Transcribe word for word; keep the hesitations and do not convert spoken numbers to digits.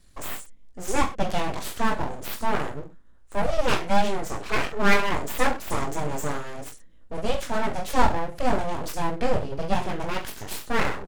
Zip began to struggle and squirm, for he had visions of hot water and soap suds in his eyes, with each one of the children feeling it was their duty to give him an extra scrub.